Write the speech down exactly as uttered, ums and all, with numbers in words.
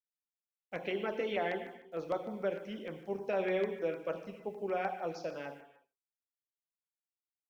Aquell mateix any es va convertir en portaveu del Partit Popular al Senat.